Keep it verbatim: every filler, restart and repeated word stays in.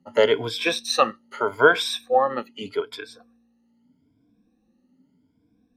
that it was just some perverse form of egotism.